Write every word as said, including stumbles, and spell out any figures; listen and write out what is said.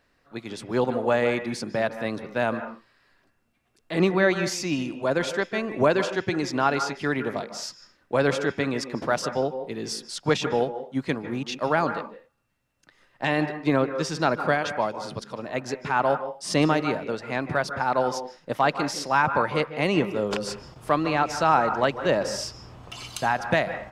We could just wheel them away, do some bad things with them. Anywhere you see weather stripping, weather stripping is not a security device. Weather stripping is compressible, it is squishable, you can reach around it. And, you know, this is not a crash bar, this is what's called an exit paddle. Same idea, those hand press paddles. If I can slap or hit any of those from the outside like this, that's bad.